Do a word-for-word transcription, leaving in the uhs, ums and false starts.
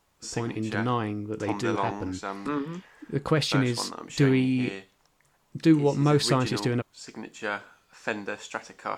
point in denying that they Tom do happen. Um, mm-hmm. The question is, do we here. do what is most scientists do in a signature Fender Stratocaster